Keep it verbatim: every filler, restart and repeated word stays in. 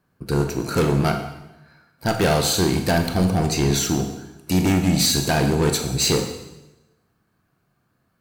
得主克鲁曼。他表示，一旦通膨结束，低利率时代又会重现。